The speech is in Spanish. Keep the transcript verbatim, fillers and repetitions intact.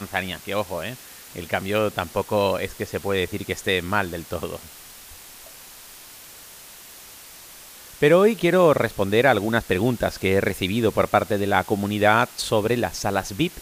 Tanzania, que ojo, ¿eh? El cambio tampoco es que se puede decir que esté mal del todo. Pero hoy quiero responder a algunas preguntas que he recibido por parte de la comunidad sobre las salas V I P